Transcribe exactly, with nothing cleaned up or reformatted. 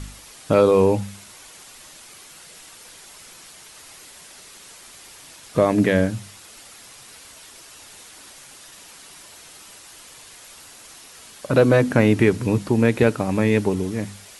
Hello. काम क्या है? अरे मैं कहीं पे भी हूँ, तुम्हें क्या काम है ये बोलोगे?